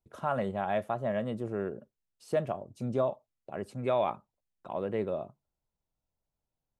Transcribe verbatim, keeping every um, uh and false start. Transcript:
看了一下，哎，发现人家就是先找青椒，把这青椒啊搞的这个